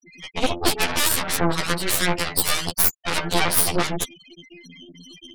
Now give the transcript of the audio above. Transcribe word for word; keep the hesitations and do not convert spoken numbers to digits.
然后我们就是感觉我们就是